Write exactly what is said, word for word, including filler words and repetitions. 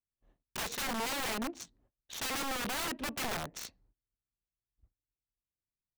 que són molt lents, solen morir atropellats.